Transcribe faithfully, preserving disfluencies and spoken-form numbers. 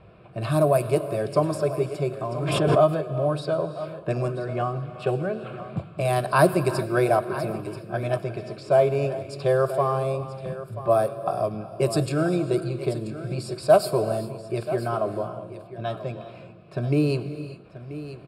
And how do I get there? It's almost like they take ownership of it more so than when they're young children. And I think it's a great opportunity. I mean, I think it's exciting, it's terrifying, but um, it's a journey that you can be successful in if you're not alone. And I think, to me, to me,